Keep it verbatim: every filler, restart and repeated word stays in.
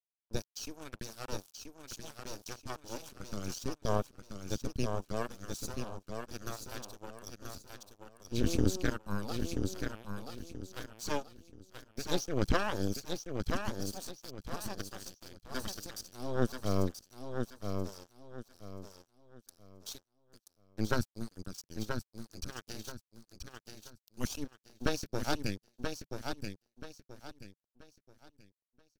that she wanted to be out of she wanted to be out of the population because she thought that the people guarding the cell did not actually work. She, she was scared for her life. She was scared for her life. She was scared. So the issue with her is the issue with her is the issue with her is there were six hours of hours of hours of investing investing interrogation interrogation where she basically I think basically I think basically I think basically I think